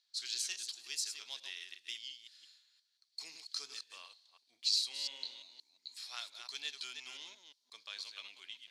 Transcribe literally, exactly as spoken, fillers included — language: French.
Ce que j'essaie de trouver, c'est vraiment des, des pays qu'on ne connaît pas, ou qui sont, enfin, qu'on connaît de nom, comme par exemple la Mongolie.